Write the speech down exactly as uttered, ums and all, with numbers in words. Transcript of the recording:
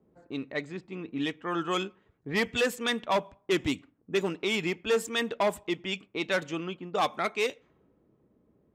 in existing electoral roll, replacement of epic। দেখুন এই replacement of epic এটার জন্যই কিন্তু আপনাকে